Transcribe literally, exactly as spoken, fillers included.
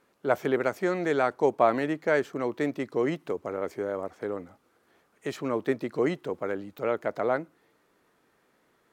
La celebración de la Copa América es un auténtico hito para la ciudad de Barcelona, es un auténtico hito para el litoral catalán